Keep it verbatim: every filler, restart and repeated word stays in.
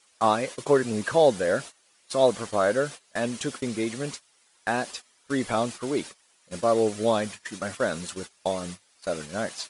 I accordingly called there, saw the proprietor, and took the engagement at three pounds per week, and a bottle of wine to treat my friends with on Saturday nights.